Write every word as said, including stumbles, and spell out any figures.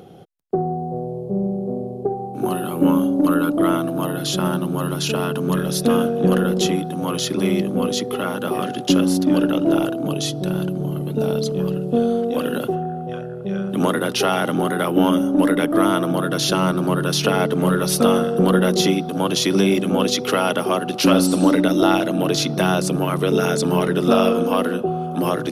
more that I want, the more that I grind, the more that I shine, the more that I strive, the more that I stunt, the more that I cheat, the more that she lead, the more that she cry, the harder to trust, the more that I lie, the more that she died, the more I realize, the more that, the more that I The more that I try, the more that I want, the more that I grind, the more that I shine, the more that I strive, the more that I stunt, the more that I cheat, the more that she lead, the more that she cry, the harder to trust, the more that I lie, the more that she dies, the more I realize I'm harder to love, I'm harder to, I'm harder to